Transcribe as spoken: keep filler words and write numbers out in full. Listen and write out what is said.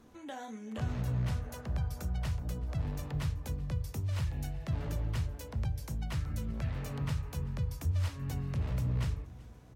Dum dum.